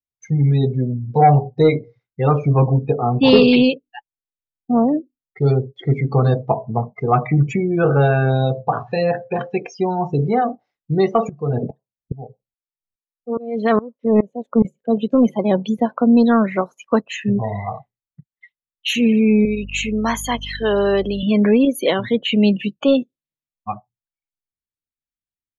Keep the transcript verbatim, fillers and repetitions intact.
tu mets du bon thé, et là, tu vas goûter un truc Et ouais. que, que tu connais pas. Donc, la culture, euh, parfaire, perfection, c'est bien, mais ça, tu connais pas. Bon. Ouais, j'avoue que ça, je connaissais pas du tout, mais ça a l'air bizarre comme mélange. Genre, c'est quoi, tu, Voilà. tu, tu massacres euh, les Henrys et après tu mets du thé.